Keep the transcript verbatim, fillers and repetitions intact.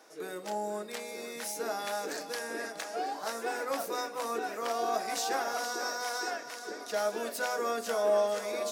بمونی سرده همه رفقات راهیشن کبوتر و جایی